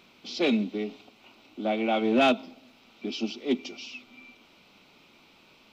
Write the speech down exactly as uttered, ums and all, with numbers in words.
presente la gravedad de sus hechos.